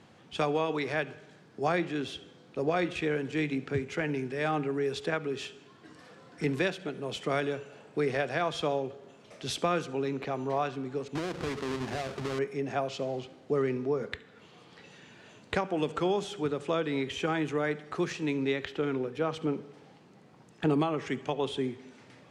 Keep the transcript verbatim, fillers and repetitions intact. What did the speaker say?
So while we had wages, the wage share and G D P trending down to re-establish investment in Australia, we had household disposable income rising because more people in, were in households were in work. Coupled, of course, with a floating exchange rate cushioning the external adjustment and a monetary policy